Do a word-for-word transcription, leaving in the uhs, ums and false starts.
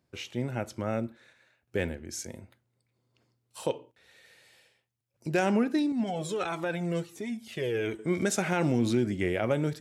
داشتین حتما بنویسین. خب در مورد این موضوع اولین نکته‌ای که مثل هر موضوع دیگه اولین نکته